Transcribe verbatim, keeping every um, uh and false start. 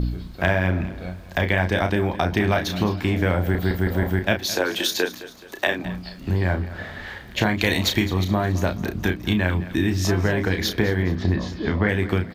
Um, again, I do, I do, I do like to plug Evo every, every, every, every episode, just to, um, you know, try and get it into people's minds that, that, that, you know, this is a really good experience and it's a really good